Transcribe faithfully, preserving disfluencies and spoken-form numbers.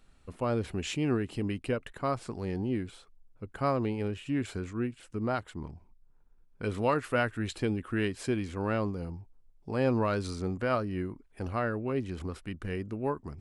The finest machinery can be kept constantly in use. Economy in its use has reached the maximum. As large factories tend to create cities around them, land rises in value and higher wages must be paid the workmen.